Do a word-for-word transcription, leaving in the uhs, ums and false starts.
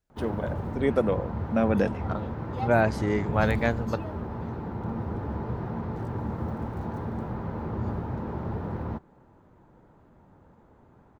Coba cerita dong, kenapa Dani? Enggak sih, kemarin kan sempet